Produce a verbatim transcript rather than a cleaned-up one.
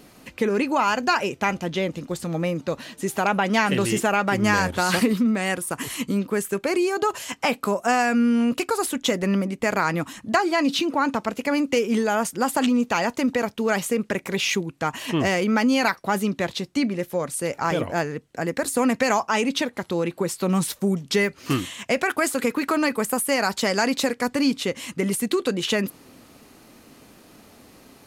che lo riguarda, e tanta gente in questo momento si starà bagnando, si sarà bagnata, immersa. immersa in questo periodo. Ecco, um, che cosa succede nel Mediterraneo? Dagli anni cinquanta praticamente il, la, la salinità e la temperatura è sempre cresciuta mm. eh, in maniera quasi impercettibile forse ai, però. alle, alle persone, però ai ricercatori questo non sfugge. Mm. È per questo che qui con noi questa sera c'è la ricercatrice dell'Istituto di Scienze